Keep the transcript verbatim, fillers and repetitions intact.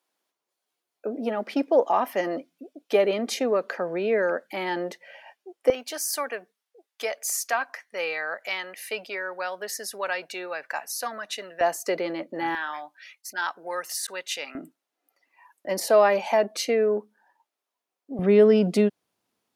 you know, people often get into a career and they just sort of get stuck there and figure, well, this is what I do. I've got so much invested in it now. It's not worth switching. And so I had to really do